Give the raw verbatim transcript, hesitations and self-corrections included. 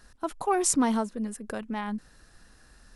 Of course my husband is a good man.